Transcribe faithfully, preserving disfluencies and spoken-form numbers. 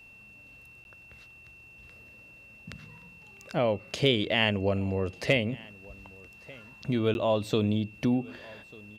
Okay, and one more thing, you will also need to